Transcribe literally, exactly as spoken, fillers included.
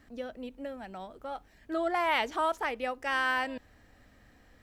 เยอะนิดนึงอ่ะเนาะก็รู้แหละชอบสายเดียวกัน